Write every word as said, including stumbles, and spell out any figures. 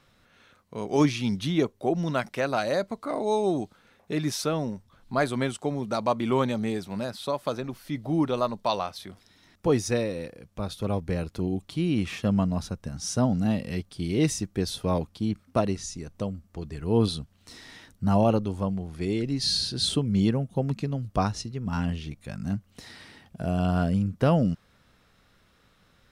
hoje em dia como naquela época, ou eles são mais ou menos como da Babilônia mesmo, né? Só fazendo figura lá no palácio? Pois é, pastor Alberto, o que chama a nossa atenção, né, é que esse pessoal que parecia tão poderoso, na hora do vamos ver, eles sumiram como que num passe de mágica, né? Ah, então,